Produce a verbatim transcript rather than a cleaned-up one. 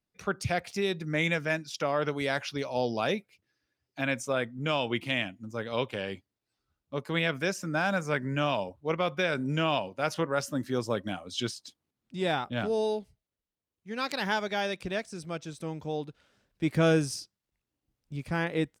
protected main event star that we actually all like? And it's like, no, we can't. And it's like, okay. Well, can we have this and that? And it's like, no. What about that? No. That's what wrestling feels like now. It's just... Yeah. yeah. Well, you're not going to have a guy that connects as much as Stone Cold because you kind of... It,